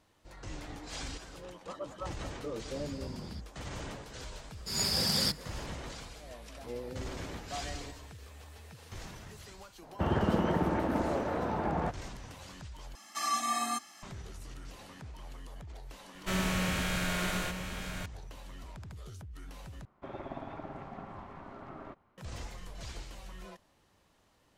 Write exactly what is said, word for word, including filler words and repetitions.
Tuh, saya minum. Eh,